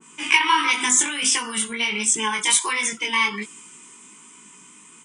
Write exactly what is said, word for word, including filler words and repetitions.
Карман, блядь, насру и все, будешь гулять, блядь, смело. Тебя в школе запинают, блядь.